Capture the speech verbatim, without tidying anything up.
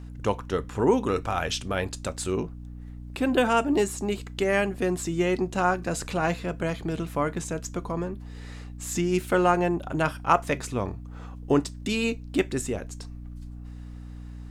Doktor Prugelpeist meint dazu: Kinder haben es nicht gern, wenn sie jeden Tag das gleiche Brechmittel vorgesetzt bekommen. Sie verlangen nach Abwechslung. Und die gibt es jetzt.